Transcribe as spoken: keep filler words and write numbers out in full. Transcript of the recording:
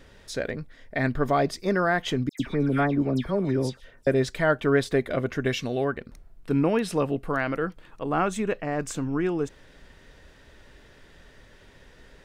setting and provides interaction between the ninety-one tone wheels that is characteristic of a traditional organ. The noise level parameter allows you to add some realistic